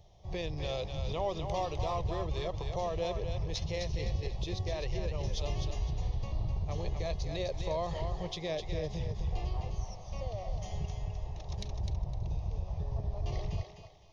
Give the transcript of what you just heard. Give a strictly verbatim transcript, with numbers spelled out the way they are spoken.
In uh, the northern part of Dog River, the upper part of it, Miss Kathy had just got a hit on something. I went and got the net for her. What you got, Kathy?